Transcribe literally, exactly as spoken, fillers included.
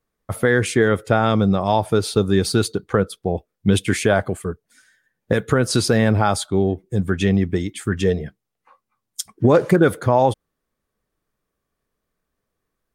a fair share of time in the office of the assistant principal, Mister Shackelford, at Princess Anne High School in Virginia Beach, Virginia. What could have caused